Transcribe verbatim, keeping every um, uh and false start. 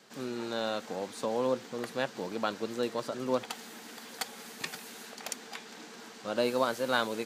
của hộp số luôn, bonus map của cái bàn cuốn dây có sẵn luôn. Và đây các bạn sẽ làm một cái